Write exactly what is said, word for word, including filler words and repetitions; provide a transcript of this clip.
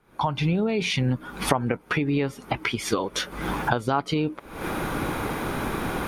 Continuation from the previous episode, Hazati